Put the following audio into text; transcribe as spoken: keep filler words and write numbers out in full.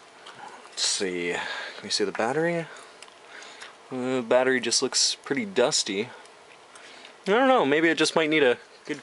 Let's see. Can we see the battery? The battery just looks pretty dusty. I don't know, maybe it just might need a good